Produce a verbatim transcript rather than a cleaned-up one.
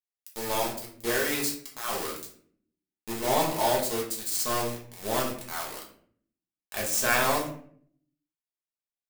belong to various powers, belong also to some one power. As sound